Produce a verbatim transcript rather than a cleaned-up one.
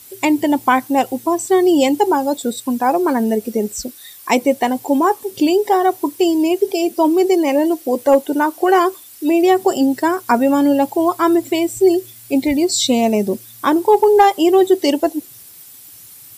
And తన partner ఉపాసనని ఎంత బాగా చూసుకుంటారో మనందరికీ తెలుసు. అయితే తన కుమార్తె క్లీంకార పుట్టి నేటికి తొమ్మిది నెలలు పూర్తవుతున్నా కూడా మీడియాకు ఇంకా అభిమానులకు ఆమె ఫేస్ని ఇంట్రడ్యూస్ చేయలేదు. అనుకోకుండా ఈరోజు తిరుపతి